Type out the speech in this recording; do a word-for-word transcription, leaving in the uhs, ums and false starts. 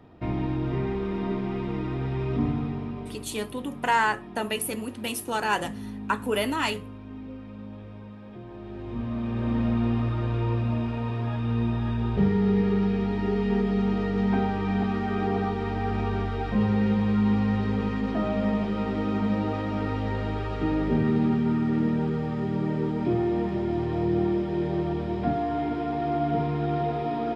Que tinha tudo pra também ser muito bem explorada. A Kurenai.